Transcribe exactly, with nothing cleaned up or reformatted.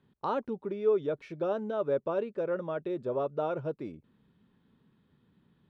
આ ટુકડીઓ યક્ષગાનના વેપારીકરણ માટે જવાબદાર હતી.